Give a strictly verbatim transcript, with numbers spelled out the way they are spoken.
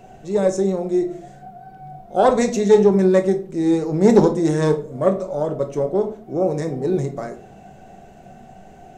जी हाँ, ऐसे ही होंगी। और भी चीज़ें जो मिलने की उम्मीद होती है मर्द और बच्चों को, वो उन्हें मिल नहीं पाए।